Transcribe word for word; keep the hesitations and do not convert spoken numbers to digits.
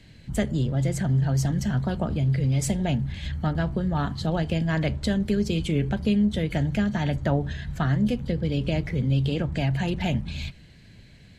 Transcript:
質疑或者尋求審查該國人權嘅聲明。外交官話：所謂嘅壓力將標誌住北京最近加大力度反擊對佢哋嘅權利紀錄嘅批評。